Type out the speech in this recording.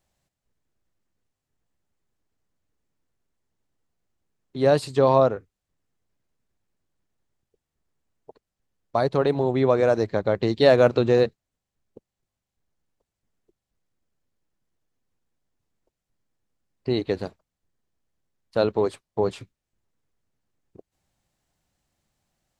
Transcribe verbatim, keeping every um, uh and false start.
यश जौहर। भाई थोड़ी मूवी वगैरह देखा कर, ठीक है, अगर तुझे। ठीक है, चल। चल पूछ पूछ।